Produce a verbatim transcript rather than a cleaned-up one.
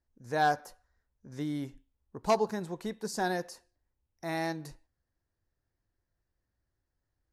that the Republicans will keep the Senate and